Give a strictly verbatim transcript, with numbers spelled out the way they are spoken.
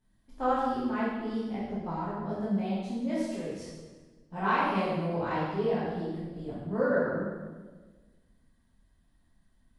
Thought he might be at the bottom of the mansion mysteries, but I had no idea he could be a murderer.